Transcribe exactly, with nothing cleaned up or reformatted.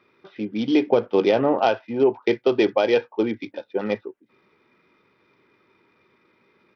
civil ecuatoriano ha sido objeto de varias codificaciones oficiales.